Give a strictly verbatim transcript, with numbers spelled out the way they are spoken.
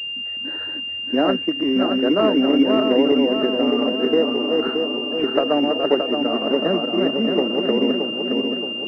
यहाँ चुकी है ना यहाँ और होते हैं चित्तादाम पश्चिम